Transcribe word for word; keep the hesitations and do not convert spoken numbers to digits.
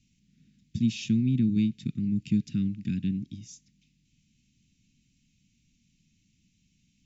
Please show me the way to Ang Mo Kio Town Garden East.